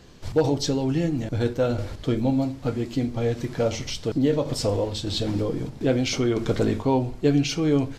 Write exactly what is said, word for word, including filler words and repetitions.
Богоўцалаўленне – гэта той момант, аб якім паэты кажуць, што неба пацалавалася з зямлёю. Я віншую каталікоў, я віншую